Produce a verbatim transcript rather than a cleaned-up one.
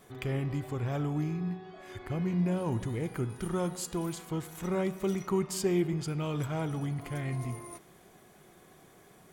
Candy for Halloween? Coming now to Echo drugstores for frightfully good savings on all Halloween candy.